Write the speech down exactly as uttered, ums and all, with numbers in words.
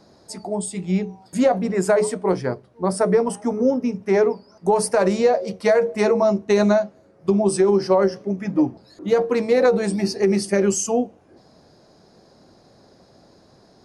se conseguir viabilizar esse projeto. Nós sabemos que o mundo inteiro gostaria e quer ter uma antena do Museu Georges Pompidou. E a primeira do Hemisfério Sul